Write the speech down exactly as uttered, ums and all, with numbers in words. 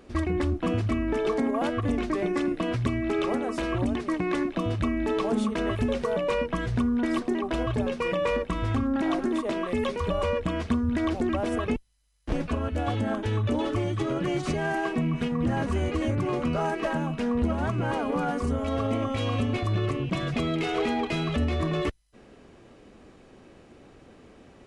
Uko wapi mpenzi? Mbona sikuoni? Moshi nimefika, sikukuta mpenzi. Arusha nimefika, Mombasa nipo dada, unijulisha, nazidi kupanda kwa mawazo.